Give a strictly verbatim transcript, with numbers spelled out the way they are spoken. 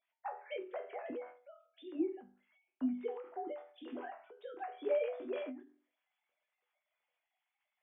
Après sa carrière sportive, il s'est reconverti dans la photographie aérienne.